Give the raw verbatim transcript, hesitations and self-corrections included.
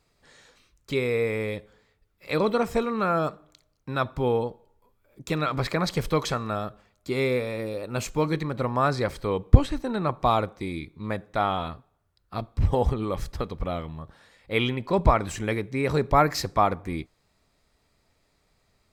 Και εγώ τώρα θέλω να, να πω και να, βασικά να σκεφτώ ξανά και να σου πω και ότι με τρομάζει αυτό. Πώς θα ήταν ένα πάρτι μετά από όλο αυτό το πράγμα? Ελληνικό πάρτι σου λέω, γιατί έχω υπάρξει σε πάρτι